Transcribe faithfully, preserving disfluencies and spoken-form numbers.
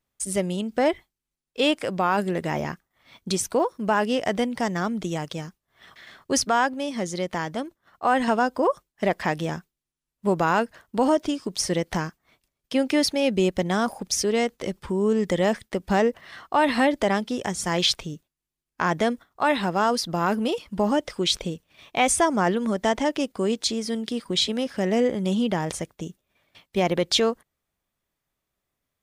زمین پر ایک باغ لگایا جس کو باغ عدن کا نام دیا گیا۔ اس باغ میں حضرت آدم اور حوا کو رکھا گیا۔ وہ باغ بہت ہی خوبصورت تھا کیونکہ اس میں بے پناہ خوبصورت پھول، درخت، پھل اور ہر طرح کی آسائش تھی۔ آدم اور حوا اس باغ میں بہت خوش تھے۔ ایسا معلوم ہوتا تھا کہ کوئی چیز ان کی خوشی میں خلل نہیں ڈال سکتی۔ پیارے بچوں،